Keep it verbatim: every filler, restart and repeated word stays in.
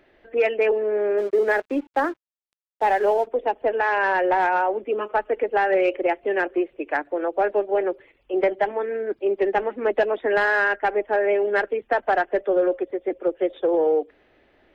piel de un, de un artista para luego pues hacer la, la última fase, que es la de creación artística, con lo cual pues bueno, intentamos intentamos meternos en la cabeza de un artista para hacer todo lo que es ese proceso